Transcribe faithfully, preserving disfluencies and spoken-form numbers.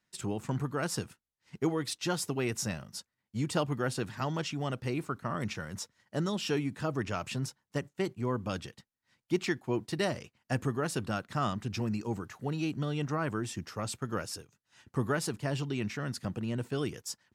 tool from Progressive. It works just the way it sounds. You tell Progressive how much you want to pay for car insurance, and they'll show you coverage options that fit your budget. Get your quote today at Progressive dot com to join the over twenty-eight million drivers who trust Progressive. Progressive Casualty Insurance Company and Affiliates.